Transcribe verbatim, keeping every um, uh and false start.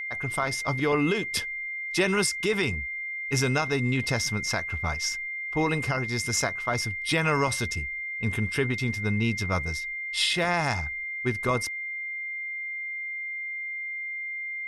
sacrifice of your loot. Generous giving is another New Testament sacrifice. Paul encourages the sacrifice of generosity in contributing to the needs of others. Share with God's